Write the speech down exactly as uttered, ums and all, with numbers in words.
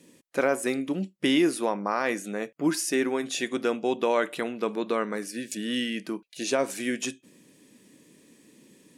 trazendo um peso a mais, né? Por ser o antigo Dumbledore, que é um Dumbledore mais vivido, que já viu de